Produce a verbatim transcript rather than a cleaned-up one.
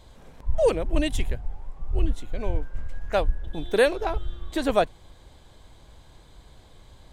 Bună, bunicică. Bunicică, nu... Da, un trenul, dar ce să faci?